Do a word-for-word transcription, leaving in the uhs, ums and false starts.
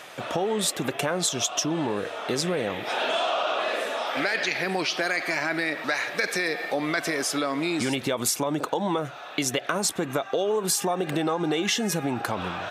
Opposed to the cancer's tumor, Israel. Unity of Islamic Ummah is the aspect that all of Islamic denominations have in common.